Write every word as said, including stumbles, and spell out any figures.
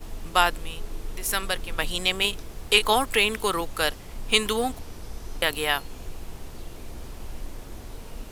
بعد میں دسمبر کے مہینے میں ایک اور ٹرین کو روک کر ہندوؤں کو کیا گیا۔